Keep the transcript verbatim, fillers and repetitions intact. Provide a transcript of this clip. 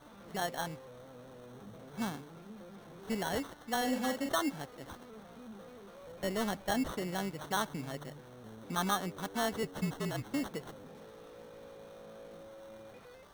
Ja, dann. Ha. Vielleicht, weil heute Sonntag ist. Elle hat ganz schön lang geschlafen heute. Mama und Papa sitzen schon am Frühstück.